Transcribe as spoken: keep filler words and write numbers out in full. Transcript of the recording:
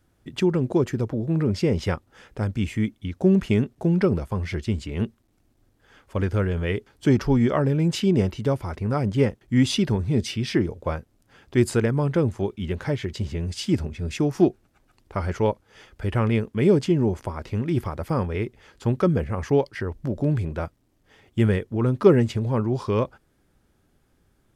纠正过去的不公正现象，但必须以公平公正的方式进行。弗雷特认为，最初于二零零七年提交法庭的案件与系统性歧视有关，对此联邦政府已经开始进行系统性修复。他还说，赔偿令没有进入法庭立法的范围，从根本上说是不公平的，因为无论个人情况如何，